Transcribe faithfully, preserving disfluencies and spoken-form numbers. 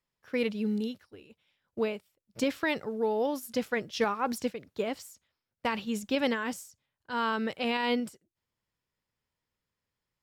created uniquely with different roles, different jobs, different gifts that he's given us. Um, and